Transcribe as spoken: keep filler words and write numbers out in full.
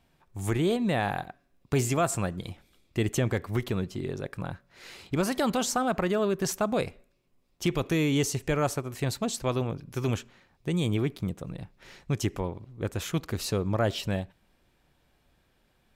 время поиздеваться над ней перед тем, как выкинуть ее из окна. И, по сути, он то же самое проделывает и с тобой. Типа, ты, если в первый раз этот фильм смотришь, ты, подумаешь, ты думаешь, да не, не выкинет он ее. Ну, типа, это шутка, все мрачная.